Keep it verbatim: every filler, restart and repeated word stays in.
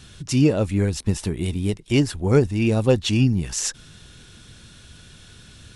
idea of yours, Mister Idiot, is worthy of a genius.